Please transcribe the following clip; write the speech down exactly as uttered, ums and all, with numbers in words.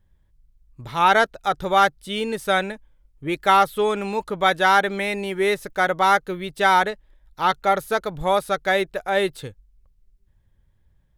भारत अथवा चीन सन विकासोन्मुख बजारमे निवेश करबाक विचार आकर्षक भऽ सकैत अछि।